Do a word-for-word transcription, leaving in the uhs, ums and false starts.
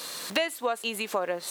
This was easy for us.